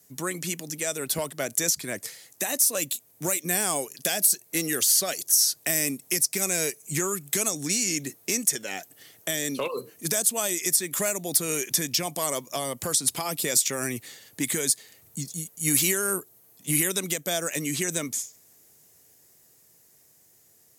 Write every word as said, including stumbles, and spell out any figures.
bring people together and talk about disconnect. That's like right now, that's in your sights, and it's gonna, you're gonna lead into that. And totally. That's why it's incredible to, to jump on a, a person's podcast journey, because you, you hear, you hear them get better, and you hear them